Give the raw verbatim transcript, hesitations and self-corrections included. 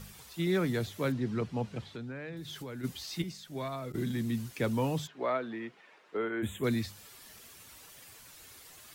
Il y a soit le développement personnel, soit le psy, soit euh, les médicaments, soit les, euh, soit les